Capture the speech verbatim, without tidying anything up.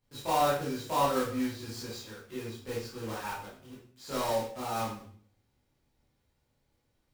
his father, because his father abused his sister, is basically what happened. So, um,